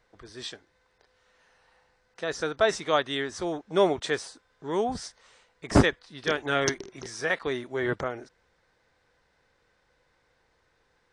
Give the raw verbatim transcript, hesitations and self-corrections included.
position. Okay, so the basic idea is all normal chess rules, except you don't know exactly where your opponent's